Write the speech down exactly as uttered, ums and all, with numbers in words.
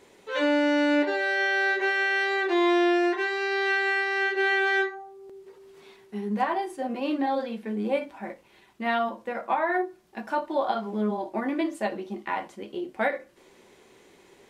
And that is the main melody for the eighth part. Now, there are a couple of little ornaments that we can add to the eighth part.